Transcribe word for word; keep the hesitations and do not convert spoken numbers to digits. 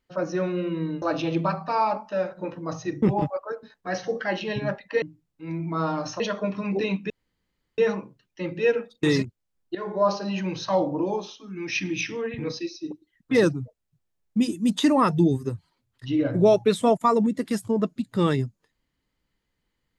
fazer uma saladinha de batata, compra uma cebola, uma coisa mais focadinha ali na picanha. Uma salada, já compra um tempero, tempero. Sei. Eu gosto ali de um sal grosso, de um chimichurri, não sei se... Pedro, me, me tira uma dúvida. Diga. Igual o pessoal fala muito a questão da picanha.